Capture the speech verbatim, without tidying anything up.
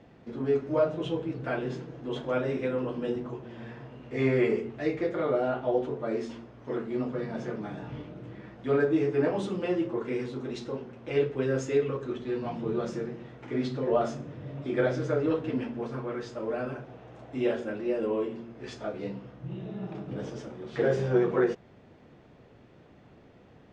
Tuve cuatro hospitales, los cuales dijeron los médicos, eh, hay que trasladar a otro país porque aquí no pueden hacer nada. Yo les dije, tenemos un médico que es Jesucristo, Él puede hacer lo que ustedes no han podido hacer, Cristo lo hace. Y gracias a Dios que mi esposa fue restaurada y hasta el día de hoy está bien. Gracias a Dios. Gracias a Dios por eso.